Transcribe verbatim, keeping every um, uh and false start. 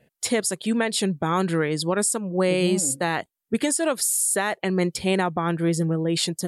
tips? Like you mentioned boundaries. What are some ways mm-hmm. that we can sort of set and maintain our boundaries in relation to